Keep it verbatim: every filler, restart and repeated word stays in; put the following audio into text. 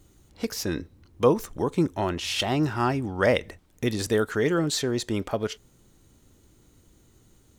Hickson, both working on Shanghai Red. It is their creator-owned series being published